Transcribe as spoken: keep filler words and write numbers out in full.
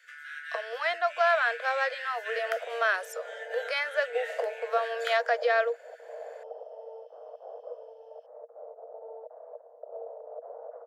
Omuwendo gw'abantu abalina obulemu ku maaso gugenze gukka okuva mu myaka gya